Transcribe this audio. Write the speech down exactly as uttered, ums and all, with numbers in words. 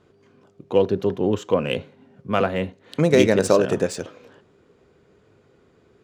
kun oltiin tultu uskoon, niin mä lähdin... Minkä ikäinen sä olit itse siellä?